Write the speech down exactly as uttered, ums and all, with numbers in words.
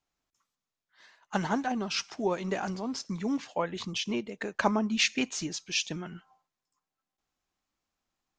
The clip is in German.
Anhand einer Spur in der ansonsten jungfräulichen Schneedecke kann man die Spezies bestimmen.